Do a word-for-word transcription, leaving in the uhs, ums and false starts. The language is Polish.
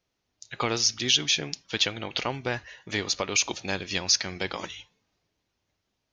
Goles zbliżył się, wyciągnął trąbę, wyjął z paluszków Nel wiązkę begonii.